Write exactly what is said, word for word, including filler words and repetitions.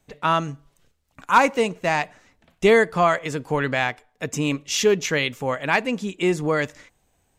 Um, I think that Derek Carr is a quarterback a team should trade for, and I think he is worth